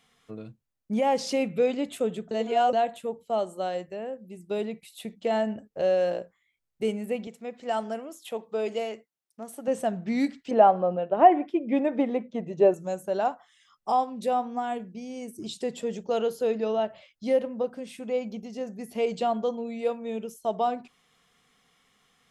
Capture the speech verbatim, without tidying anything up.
Ya şey böyle çocuklar çok fazlaydı. Biz böyle küçükken e, denize gitme planlarımız çok böyle nasıl desem büyük planlanırdı. Halbuki günübirlik gideceğiz mesela. Amcamlar biz işte çocuklara söylüyorlar. Yarın bakın şuraya gideceğiz. Biz heyecandan uyuyamıyoruz. Sabah